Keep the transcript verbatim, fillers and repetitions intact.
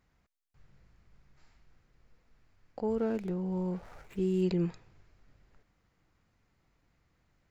королев фильм